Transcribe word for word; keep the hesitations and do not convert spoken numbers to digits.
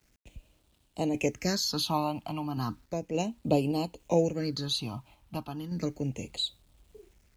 En aquest cas se solen anomenar poble, veïnat o urbanització, depenent del context.